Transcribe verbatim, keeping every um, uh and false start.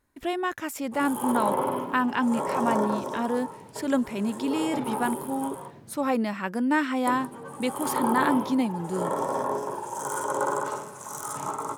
फ्राय माखासे दान उनाव, आं आंनि खामानि आरो सोलोंथायनि गिलिर बिबानखौ सहायनो हागोन ना हाया बेखौ सान्ना आं गिनाय मोनदों।